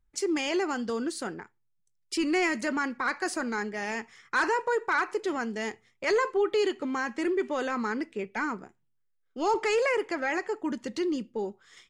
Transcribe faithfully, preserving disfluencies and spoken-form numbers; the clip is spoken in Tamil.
மேல வந்தோன்னு சொன்னா. சின்ன எஜமான் பார்க்க சொன்னாங்க. அதான் போய் பார்த்துட்டு வந்தேன். எல்லாம் பூட்டி இருக்குமா, திரும்பி போலாமான்னு கேட்டான் அவன். உன் கையில இருக்க விளக்க கொடுத்துட்டு நீ போ,